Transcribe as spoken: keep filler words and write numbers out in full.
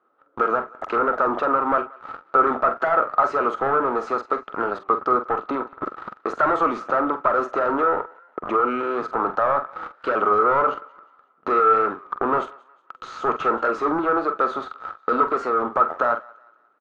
¿verdad? Que es una cancha normal, pero impactar hacia los jóvenes en ese aspecto, en el aspecto deportivo. Estamos solicitando para este año, yo les comentaba que alrededor de unos ochenta y seis millones de pesos es lo que se va a impactar